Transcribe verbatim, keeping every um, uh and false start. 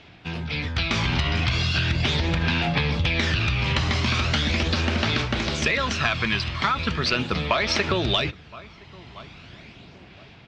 Sales Happen is proud to present the Bicycle Life